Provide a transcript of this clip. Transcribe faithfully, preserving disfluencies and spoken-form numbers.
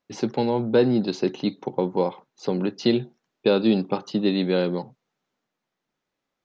est cependant banni de cette ligue pour avoir, semble-t-il, perdu une partie délibérément.